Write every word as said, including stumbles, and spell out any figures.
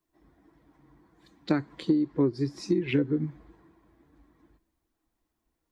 w takiej pozycji, żebym